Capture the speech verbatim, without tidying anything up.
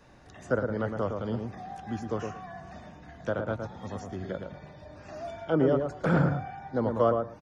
szeretné megtartani biztos terepet az asztélyben. Emiatt nem akar